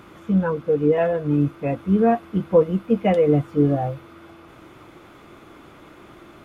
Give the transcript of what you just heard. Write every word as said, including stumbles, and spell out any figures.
Máxima autoridad administrativa y política de la ciudad.